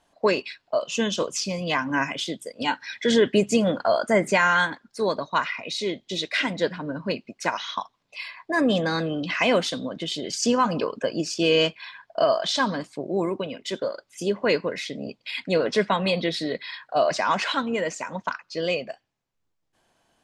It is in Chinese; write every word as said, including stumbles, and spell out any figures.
会呃顺手牵羊啊，还是怎样？就是毕竟呃在家做的话，还是就是看着他们会比较好。那你呢？你还有什么就是希望有的一些呃上门服务？如果你有这个机会，或者是你你有这方面就是呃想要创业的想法之类的。